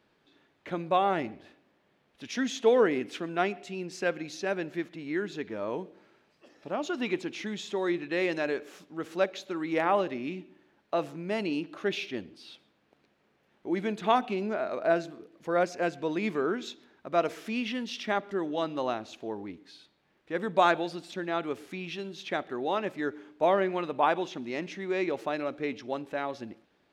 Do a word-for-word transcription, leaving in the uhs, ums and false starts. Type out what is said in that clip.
combined. It's a true story. It's from nineteen seventy-seven, fifty years ago. But I also think it's a true story today in that it f- reflects the reality of many Christians. We've been talking uh, as for us as believers about Ephesians chapter one the last four weeks. If you have your Bibles, let's turn now to Ephesians chapter one. If you're borrowing one of the Bibles from the entryway, you'll find it on page one thousand.